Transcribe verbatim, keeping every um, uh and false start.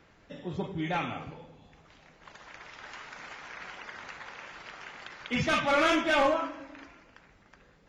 उसको पीड़ा मत हो। इसका परिणाम क्या हुआ?